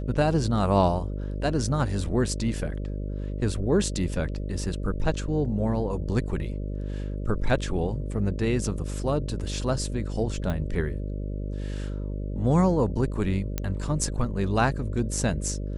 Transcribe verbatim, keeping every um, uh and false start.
But that is not all. That is not his worst defect. His worst defect is his perpetual moral obliquity, perpetual from the days of the flood to the Schleswig-Holstein period. Moral obliquity, and consequently lack of good sense,